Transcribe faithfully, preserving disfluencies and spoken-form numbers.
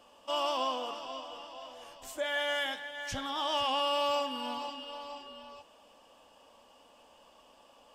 فکران